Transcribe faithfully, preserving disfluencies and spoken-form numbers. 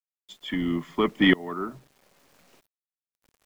to flip the order.